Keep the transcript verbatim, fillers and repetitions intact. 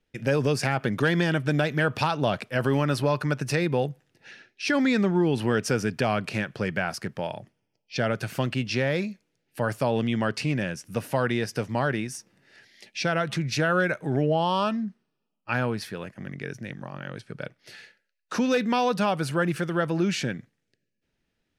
Those happen. Gray Man of the Nightmare Potluck. Everyone is welcome at the table. Show me in the rules where it says a dog can't play basketball. Shout out to Funky J, Bartholomew Martinez, the fartiest of Martys. Shout out to Jared Ruan. I always feel like I'm going to get his name wrong. I always feel bad. Kool-Aid Molotov is ready for the revolution.